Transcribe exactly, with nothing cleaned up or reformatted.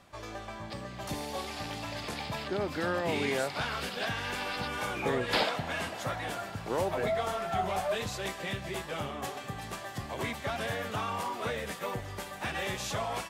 Good girl, Leah. Hey. Roll it. Are we gonna do what they say can't be done? We've got a long way to go and a short